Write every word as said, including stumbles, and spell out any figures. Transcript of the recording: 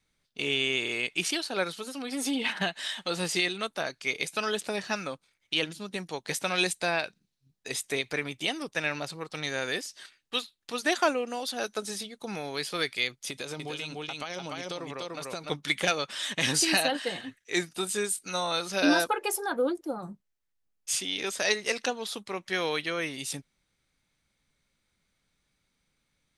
Eh, y sí, o sea, la respuesta es muy sencilla. O sea, si él nota que esto no le está dejando y al mismo tiempo que esto no le está, este, permitiendo tener más oportunidades, pues, pues déjalo, ¿no? O sea, tan sencillo como eso de que si te hacen Si te hacen bullying, bullying, apaga el apaga el monitor, bro. monitor, No es bro. tan No. complicado. O Sí, sea, salte. entonces, no, o Y más sea, porque es un adulto. sí, o sea, él, él cavó su propio hoyo y siento